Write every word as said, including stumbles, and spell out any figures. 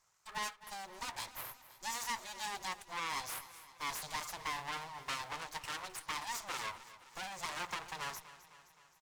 twenty eleven. This is a video that was uh, suggested by one, by one of the comments by Ismail. This is a